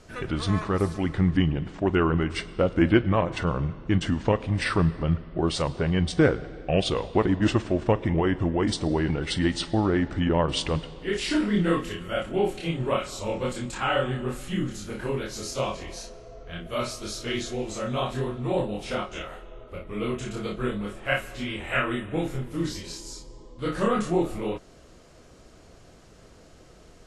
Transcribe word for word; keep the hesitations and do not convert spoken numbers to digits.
It is incredibly convenient for their image that they did not turn into fucking shrimpmen or something instead. Also, what a beautiful fucking way to waste away initiates for a P R stunt. It should be noted that Wolf King Russ all but entirely refused the Codex Astartes, and thus the Space Wolves are not your normal chapter, but bloated to the brim with hefty, hairy wolf enthusiasts. The current Wolf Lord